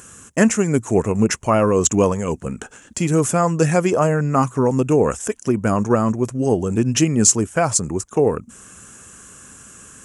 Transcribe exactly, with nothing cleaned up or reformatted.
Entering the court on which Piero's dwelling opened, Tito found the heavy iron knocker on the door thickly bound round with wool and ingeniously fastened with cord.